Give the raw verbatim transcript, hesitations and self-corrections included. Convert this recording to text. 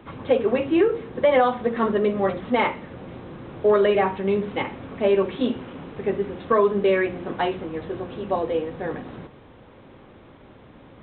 take it with you, but then it also becomes a mid-morning snack or late afternoon snack. Okay, it'll keep, because this is frozen berries and some ice in here, so it'll keep all day in the thermos.